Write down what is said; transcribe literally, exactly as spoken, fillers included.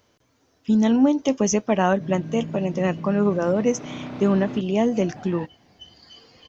Finalmente fue separado del plantel para entrenar con los jugadores de una filial del club.